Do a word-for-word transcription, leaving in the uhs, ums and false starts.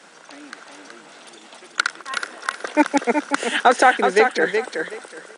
I was talking to Victor. Victor.